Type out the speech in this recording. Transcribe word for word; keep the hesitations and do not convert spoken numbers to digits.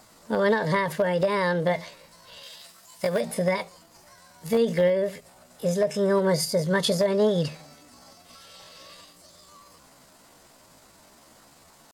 Well, we're not halfway down, but the width of that V-groove is looking almost as much as I need.